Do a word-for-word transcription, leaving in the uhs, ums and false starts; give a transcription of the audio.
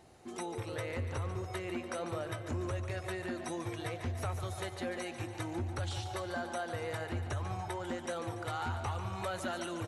फूक ले थामू तेरी कमर धुएं के फिर घूट ले, सांसों से चढ़ेगी तू कश तो लगा ले, अरे दम बोले दम का हम मजा लूट।